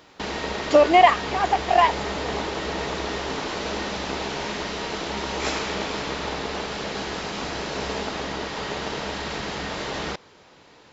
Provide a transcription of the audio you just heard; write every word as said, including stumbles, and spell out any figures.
Tornerà a casa presto!